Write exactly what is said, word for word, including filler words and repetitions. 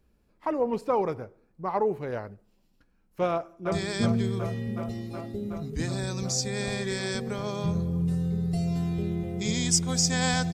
حلوى مستوردة معروفة يعني. فلما белым серебром и сквозь